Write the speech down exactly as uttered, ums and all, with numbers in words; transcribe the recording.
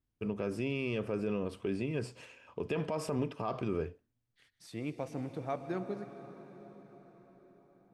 no casinha, fazendo as coisinhas. O tempo passa muito rápido, velho. Sim, passa muito rápido. É uma coisa